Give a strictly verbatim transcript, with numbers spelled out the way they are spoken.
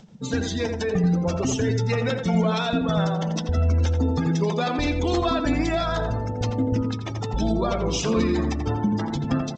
se siente cuando se llena tu alma de toda mi cubanía. Cubano soy.